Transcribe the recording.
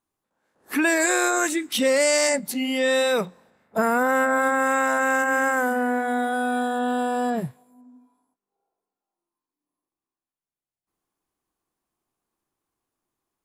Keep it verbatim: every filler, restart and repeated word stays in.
Losing came to you. I